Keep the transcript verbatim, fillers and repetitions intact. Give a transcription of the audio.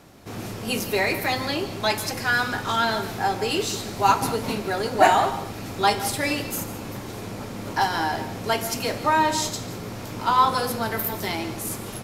He's very friendly, likes to come on a leash, walks with you really well, likes treats, uh, likes to get brushed, all those wonderful things.